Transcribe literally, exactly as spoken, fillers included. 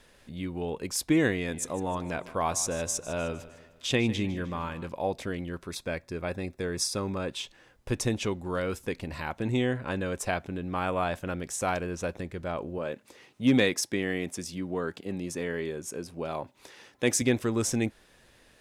you will experience along that process of changing your mind, of altering your perspective. I think there is so much potential growth that can happen here. I know it's happened in my life, and I'm excited as I think about what you may experience as you work in these areas as well. Thanks again for listening.